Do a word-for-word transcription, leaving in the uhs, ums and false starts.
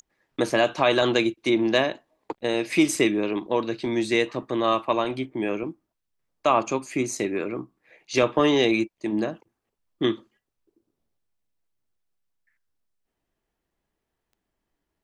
Mesela Tayland'a gittiğimde e, fil seviyorum. Oradaki müzeye, tapınağa falan gitmiyorum. Daha çok fil seviyorum. Japonya'ya gittiğimde hı,